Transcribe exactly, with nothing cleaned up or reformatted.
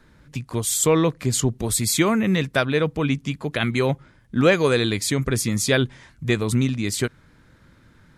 Solo que su posición en el tablero político cambió luego de la elección presidencial de dos mil dieciocho.